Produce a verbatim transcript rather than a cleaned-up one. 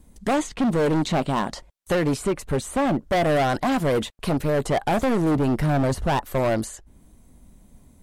Best converting checkout, thirty-six percent better on average compared to other leading commerce platforms.